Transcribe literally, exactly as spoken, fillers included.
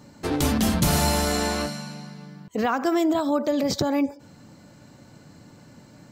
Raghavendra hotel restaurant.